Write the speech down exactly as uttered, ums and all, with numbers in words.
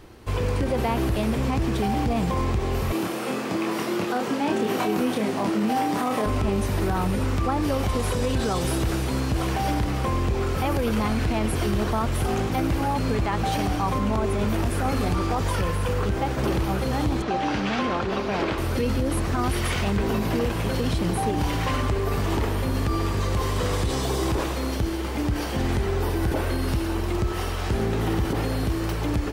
To the back and packaging plan. Automatic division of milk powder cans from one row to three rows. Every nine cans in a box, and more production of more than a thousand boxes. Effective alternative to manual labor. Reduce costs and improve efficiency.